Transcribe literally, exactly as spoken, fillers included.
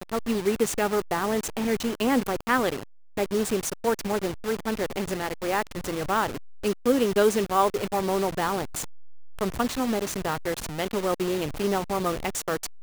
help you rediscover balance, energy, and vitality. Magnesium supports more than three hundred enzymatic reactions in your body, including those involved in hormonal balance. From functional medicine doctors to mental well-being and female hormone experts,